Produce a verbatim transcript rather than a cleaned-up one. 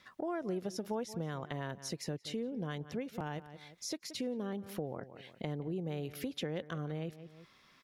Or leave us a voicemail at six oh two, nine three five, six two nine four, and we may feature it on a